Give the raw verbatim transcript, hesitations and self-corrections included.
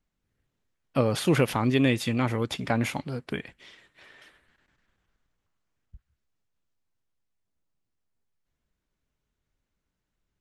呃，宿舍房间内其实那时候挺干爽的，对。